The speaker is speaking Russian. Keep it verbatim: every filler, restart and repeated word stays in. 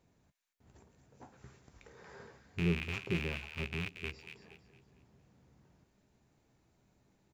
люблю тебя одну песенку